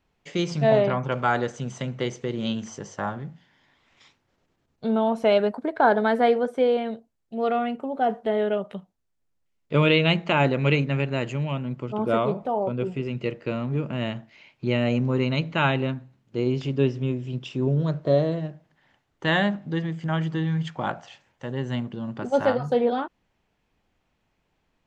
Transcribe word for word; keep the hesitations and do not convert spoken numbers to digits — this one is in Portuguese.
Difícil encontrar um É, trabalho assim sem ter experiência, sabe? nossa, é bem complicado. Mas aí você morou em que lugar da Europa? Eu morei na Itália, morei, na verdade, um ano em Nossa, que Portugal, quando top. eu fiz intercâmbio, é. E aí morei na Itália, desde dois mil e vinte e um até, até dois mil final de dois mil e vinte e quatro, até dezembro do ano E você passado. gostou de lá?